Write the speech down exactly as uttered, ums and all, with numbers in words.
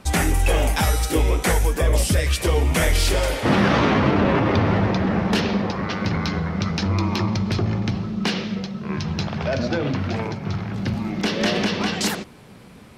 That's them.